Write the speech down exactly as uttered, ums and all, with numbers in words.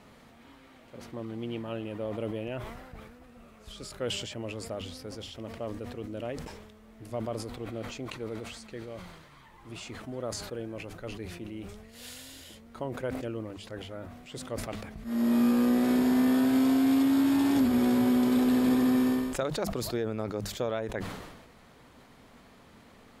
Teraz mamy minimalnie do odrobienia. Wszystko jeszcze się może zdarzyć. To jest jeszcze naprawdę trudny rajd. Dwa bardzo trudne odcinki. Do tego wszystkiego wisi chmura, z której może w każdej chwili konkretnie lunąć. Także wszystko otwarte. Cały czas prostujemy nogę od wczoraj. Tak